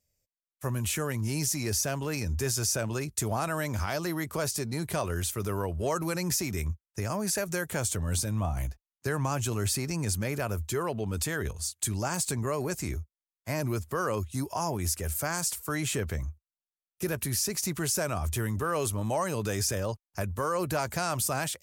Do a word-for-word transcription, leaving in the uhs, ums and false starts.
From ensuring easy assembly and disassembly to honoring highly requested new colors for their award-winning seating, they always have their customers in mind. Their modular seating is made out of durable materials to last and grow with you. And with Burrow, you always get fast, free shipping. Get up to sixty percent off during Burrow's Memorial Day sale at burrow.com slash